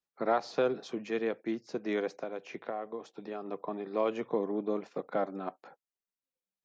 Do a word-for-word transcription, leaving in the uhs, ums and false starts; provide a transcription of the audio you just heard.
Russell suggerì a Pitts di restare a Chicago studiando con il logico Rudolph Carnap.